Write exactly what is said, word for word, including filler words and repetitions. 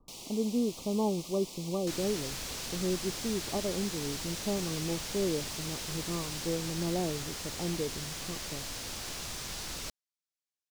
and indeed Clement was wasting away daily, for he had received other injuries internal and more serious than that to his arm during the melee which had ended in his capture.